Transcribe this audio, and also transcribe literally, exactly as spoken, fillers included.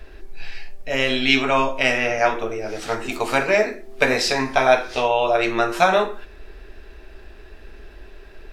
El libro es de autoría de Francisco Ferrer, presenta el acto David Manzano.